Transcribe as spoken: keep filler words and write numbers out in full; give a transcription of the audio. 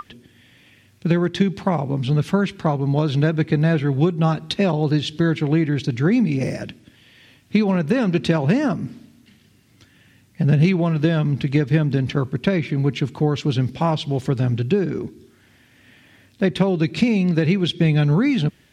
But there were two problems. And the first problem was Nebuchadnezzar would not tell his spiritual leaders the dream he had. He wanted them to tell him. And then he wanted them to give him the interpretation, which of course was impossible for them to do. They told the king that he was being unreasonable.